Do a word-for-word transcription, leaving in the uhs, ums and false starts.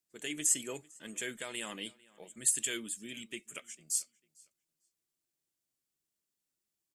for David Siegel and Joe Galliani of Mister Joe's Really Big Productions.